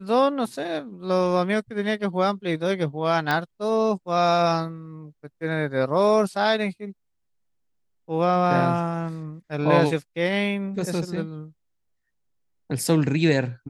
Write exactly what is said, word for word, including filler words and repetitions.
dos, no sé, los amigos que tenía que jugaban Play dos y que jugaban harto, jugaban cuestiones de terror, Silent Hill, Ya. jugaban el Legacy O of Kain, es cosas el así. del... El Soul River.